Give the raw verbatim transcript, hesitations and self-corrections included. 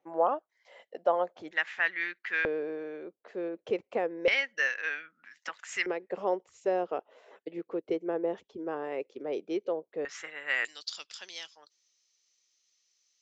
moi. Donc il a fallu que que quelqu'un m'aide, heu, donc c'est ma grande sœur du côté de ma mère qui m'a qui m'a aidée donc heu, c'est notre première